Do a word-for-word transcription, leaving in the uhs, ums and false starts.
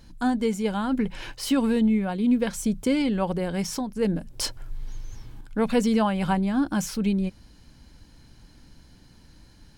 indésirables survenus à l'université lors des récentes émeutes. Le président iranien a souligné